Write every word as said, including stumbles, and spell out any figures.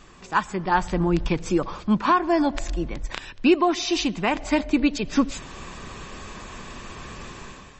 ასე და ასე მოიქეციო, მფარველობს კიდეც. ბიბოს შიშით ვერც ერთი ბიჭი ცუც